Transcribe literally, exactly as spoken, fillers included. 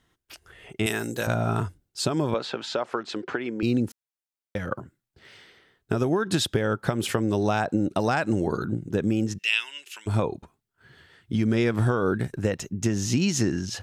And uh, some of us have suffered some pretty meaningful despair. Now, the word despair comes from the Latin, a Latin word that means down from hope. You may have heard that diseases